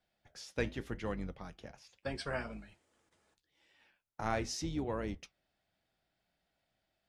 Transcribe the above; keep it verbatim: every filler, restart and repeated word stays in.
Thank you for joining the podcast. Thanks for having me. I see you are a